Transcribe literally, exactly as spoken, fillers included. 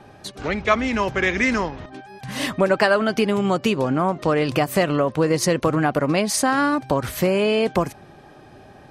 Buen camino, peregrino. Bueno, cada uno tiene un motivo, ¿no?, por el que hacerlo. Puede ser por una promesa, por fe, por